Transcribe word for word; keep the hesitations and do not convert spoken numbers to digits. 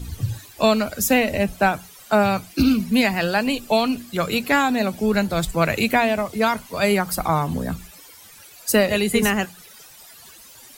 on se, että äh, miehelläni on jo ikää, meillä on kuudentoista vuoden ikäero, Jarkko ei jaksa aamuja. Se, eli sinä her-